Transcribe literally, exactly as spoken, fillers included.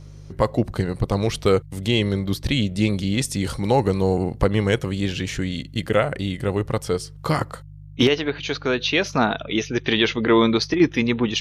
покупками, потому что в гейм-индустрии деньги есть, и их много, но помимо этого есть же еще и игра, и игровой процесс. Как? Я тебе хочу сказать честно, если ты перейдешь в игровую индустрию, ты не будешь